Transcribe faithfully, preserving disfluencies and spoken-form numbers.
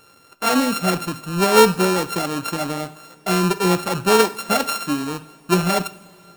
Finding pets to throw bullets at each other, and if a bullet cuts you, you have